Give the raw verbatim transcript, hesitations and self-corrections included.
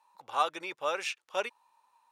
ભાગની ફર્શ ફરી